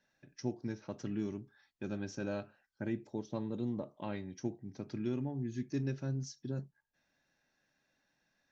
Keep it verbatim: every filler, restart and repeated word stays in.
Çok net hatırlıyorum. Ya da mesela Karayip Korsanları'nın da aynı çok net hatırlıyorum ama Yüzüklerin Efendisi biraz